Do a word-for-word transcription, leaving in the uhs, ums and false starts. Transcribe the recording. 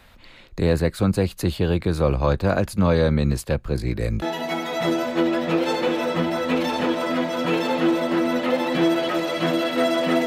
Der sechsundsechzigjährige soll heute als neuer Ministerpräsident